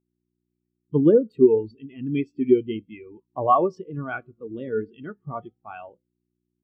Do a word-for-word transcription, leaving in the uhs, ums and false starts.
The layer tools in Animate Studio Debut allow us to interact with the layers in our project file